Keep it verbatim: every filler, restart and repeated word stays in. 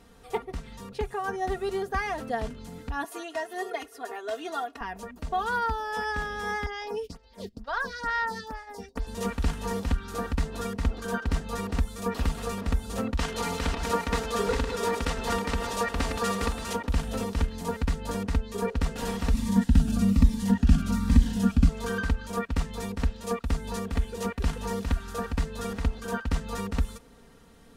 Check all the other videos that I have done. I'll see you guys in the next one. I love you long time. Bye! Bye!